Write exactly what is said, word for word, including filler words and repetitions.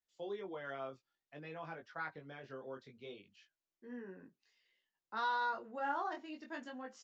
fully aware of, and they know how to track and measure or to gauge? Mm. Uh, well, I think it depends on what